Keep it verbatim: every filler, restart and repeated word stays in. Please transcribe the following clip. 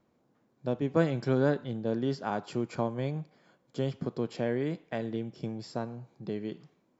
the people included in the list are Chew Chor Meng James Puthucheary and Lim Kim San David